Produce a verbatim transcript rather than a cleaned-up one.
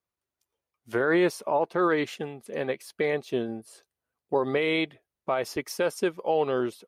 Various alterations and expansions were made by successive owners